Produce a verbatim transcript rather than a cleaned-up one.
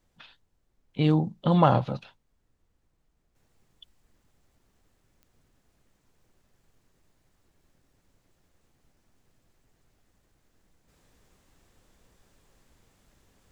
Eu amava.